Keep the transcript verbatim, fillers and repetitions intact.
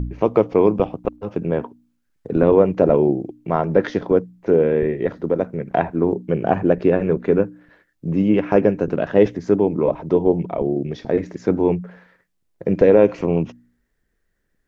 يفكر في غربة يحطها في دماغه، اللي هو انت لو ما عندكش اخوات آه، ياخدوا بالك من اهله من اهلك يعني وكده. دي حاجة انت تبقى خايف تسيبهم لوحدهم او مش عايز تسيبهم. انت ايه رأيك في